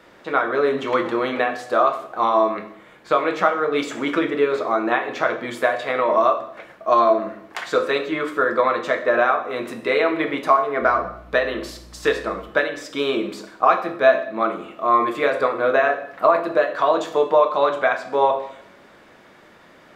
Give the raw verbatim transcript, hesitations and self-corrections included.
And I really enjoy doing that stuff. Um, so I'm going to try to release weekly videos on that and try to boost that channel up. Um, so thank you for going to check that out. And today I'm going to be talking about betting systems, betting schemes. I like to bet money. Um, if you guys don't know that, I like to bet college football, college basketball,